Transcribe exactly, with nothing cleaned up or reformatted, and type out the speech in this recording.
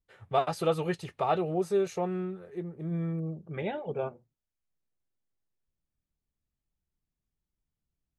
Warst du da so richtig Badehose schon im im Meer, oder?